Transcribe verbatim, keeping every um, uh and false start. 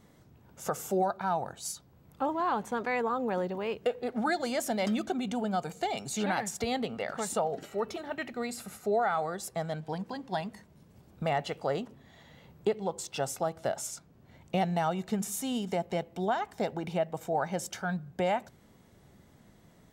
for four hours. Oh, wow. It's not very long, really, to wait. It, it really isn't, and you can be doing other things. You're sure. not standing there. So fourteen hundred degrees for four hours, and then blink, blink, blink, magically. It looks just like this. And now you can see that that black that we'd had before has turned back